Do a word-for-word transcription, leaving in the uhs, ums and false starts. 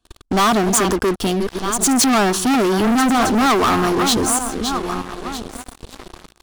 Madam, said the good king, since you are a fairy, you no doubt know all my wishes.